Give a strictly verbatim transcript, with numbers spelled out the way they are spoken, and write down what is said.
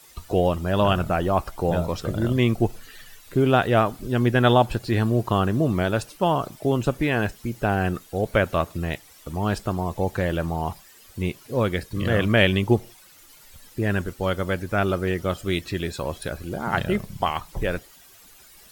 jatkoon, meillä on aina tämä jatkoon, ja, koska kyllä, niin kuin, kyllä ja, ja miten ne lapset siihen mukaan, niin mun mielestä vaan, kun sä pienestä pitäen opetat ne maistamaan, kokeilemaan, niin oikeasti Joo. meillä, meillä niin kuin pienempi poika veti tällä viikolla sweet chili saucea silleen, ää, tippaa, tiedät,